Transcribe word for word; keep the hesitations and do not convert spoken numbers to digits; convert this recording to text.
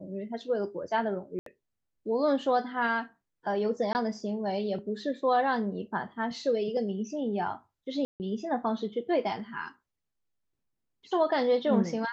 荣誉，他是为了国家的荣誉。无论说他呃有怎样的行为，也不是说让你把他视为一个明星一样，就是以明星的方式去对待他。就是我感觉这种行为